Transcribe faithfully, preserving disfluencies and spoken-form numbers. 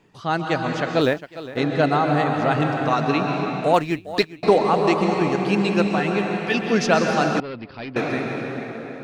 खान के हमशक्ल है, इनका नाम है इब्राहिम कादरी और ये डिक्टो आप देखेंगे तो यकीन नहीं कर पाएंगे, बिल्कुल शाहरुख खान की तरह दिखाई देते हैं।